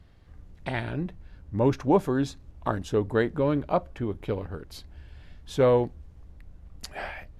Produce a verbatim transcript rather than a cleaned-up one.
And most woofers aren't so great going up to a kilohertz. So